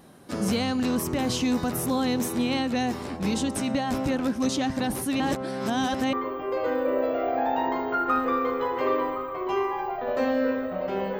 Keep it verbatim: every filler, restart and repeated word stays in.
Землю, спящую под слоем снега, вижу тебя в первых лучах рассвета.